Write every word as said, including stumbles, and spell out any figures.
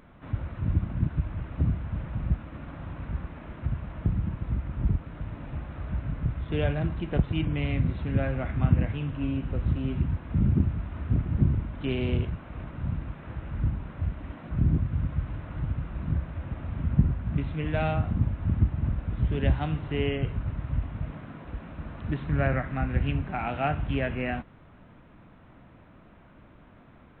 सूरह अल-हम्द की तफसीर में बिस्मिल्लाहिर्रहमानिर्रहीम की तफसीर के बिस्मिल्लाह सूरह हम्द से बिस्मिल्लाहिर्रहमानिर्रहीम का आगाज़ किया गया।